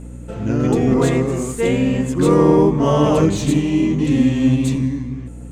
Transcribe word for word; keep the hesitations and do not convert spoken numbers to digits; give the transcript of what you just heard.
Now when the saints go marching in,